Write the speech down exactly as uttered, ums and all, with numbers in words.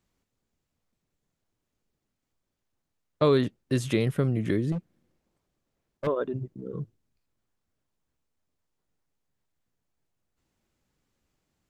Oh, is, is Jane from New Jersey? Oh, I didn't know.